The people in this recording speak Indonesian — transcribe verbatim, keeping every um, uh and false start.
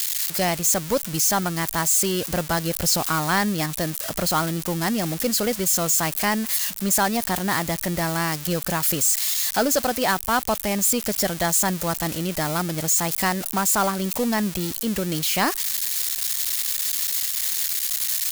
juga disebut bisa mengatasi berbagai persoalan yang persoalan lingkungan yang mungkin sulit diselesaikan misalnya karena ada kendala geografis. Lalu seperti apa potensi kecerdasan buatan ini dalam menyelesaikan masalah lingkungan di Indonesia?